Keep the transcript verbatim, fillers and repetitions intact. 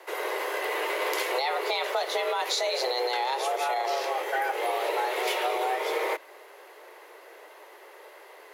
Never can't put too much seasoning in there, that's for sure.